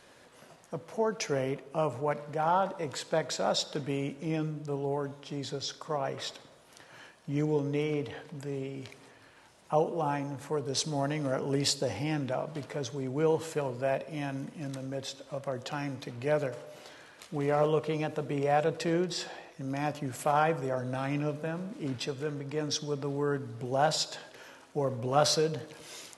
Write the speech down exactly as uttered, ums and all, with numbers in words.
a portrait of what God expects us to be in the Lord Jesus Christ. You will need the outline for this morning, or at least the handout, because we will fill that in in the midst of our time together. We are looking at the Beatitudes in Matthew five. There are nine of them. Each of them begins with the word blessed or blessed.